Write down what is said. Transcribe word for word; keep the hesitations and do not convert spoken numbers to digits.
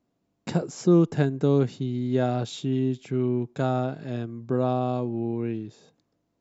Katsu Tendon Hiyashi Chuka and Bratwurst